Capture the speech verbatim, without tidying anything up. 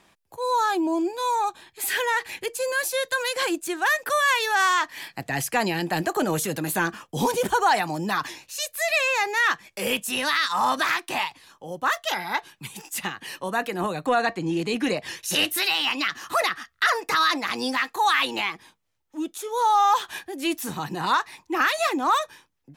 怖いもんな。そらうちの姑が一番怖いわ。確かにあんたんとこのお姑さん鬼ババアやもんな。失礼やな。うちはお化け。お化け？みっちゃん、お化けの方が怖がって逃げていくで。失礼やな。ほなあんたは何が怖いねん。うちは実はな、なんやの